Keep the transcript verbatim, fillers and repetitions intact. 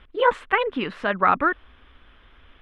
"Yes, thank you," said Robert.